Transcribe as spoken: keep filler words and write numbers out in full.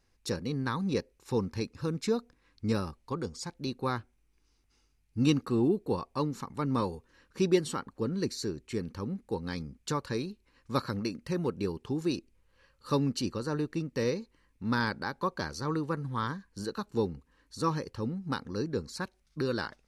trở nên náo nhiệt, phồn thịnh hơn trước nhờ có đường sắt đi qua. Nghiên cứu của ông Phạm Văn Mầu khi biên soạn cuốn lịch sử truyền thống của ngành cho thấy và khẳng định thêm một điều thú vị. Không chỉ có giao lưu kinh tế mà đã có cả giao lưu văn hóa giữa các vùng do hệ thống mạng lưới đường sắt đưa lại.